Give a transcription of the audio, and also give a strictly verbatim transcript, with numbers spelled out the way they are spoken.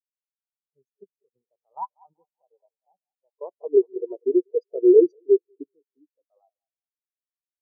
Els textos en català han d'estar redactats d'acord amb les normatives que estableix l'Institut d'Estudis Catalans.